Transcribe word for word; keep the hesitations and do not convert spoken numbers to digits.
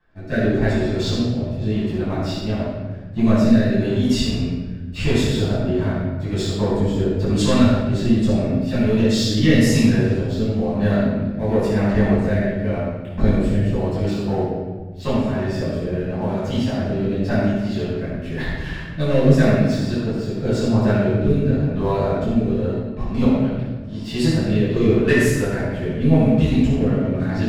再就开始这个生活，其实也觉得蛮奇妙的。尽管现在这个疫情确实是很厉害，这个时候就是怎么说呢，也是一种像有点实验性的这种生活那样。包括前两天我在那个朋友圈说，我这个时候送孩子小学，然后记下来就有点战地记者的感觉。那么我想，此时此刻生活在伦敦的很多呃中国的朋友们，其实肯定也都有类似的感觉，因为我们毕竟中国人，我们还是